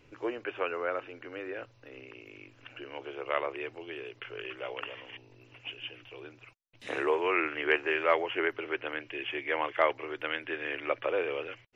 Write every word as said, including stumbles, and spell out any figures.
Hoy empezó a llover a las cinco y media y tuvimos que cerrar a las diez porque el agua ya no se, se entró dentro. En el lodo el nivel del agua se ve perfectamente, se queda marcado perfectamente en las paredes, vaya.